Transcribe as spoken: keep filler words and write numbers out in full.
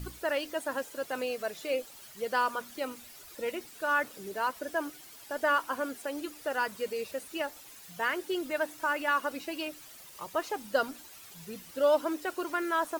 उत्तरैकसहस्रतमे वर्षे यदा मह्यं क्रेडिट् कार्ड् निराकृतं तदा अहं संयुक्तराज्यदेशस्य ब्याङ्किङ्ग् व्यवस्थायाः विषये अपशब्दं विद्रोहं च कुर्वन् आसम्।